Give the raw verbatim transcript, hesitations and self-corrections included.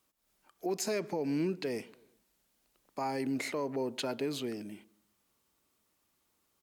Uthepho Mde by Mhlobo Jadezweni.